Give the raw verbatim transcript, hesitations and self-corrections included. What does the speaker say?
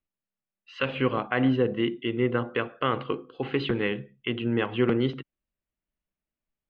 Safura Alizadeh est née d'un père peintre professionnel et d'une mère violoniste.